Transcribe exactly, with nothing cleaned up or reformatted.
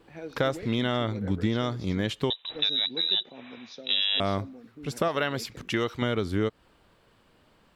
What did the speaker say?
Каст мина година и нещо. А, през това време си почивахме, развивахме